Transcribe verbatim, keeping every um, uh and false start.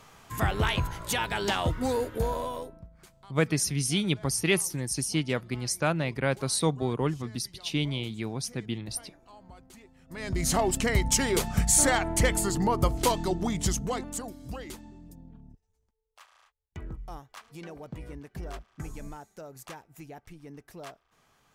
В этой связи непосредственные соседи Афганистана играют особую роль в обеспечении его стабильности.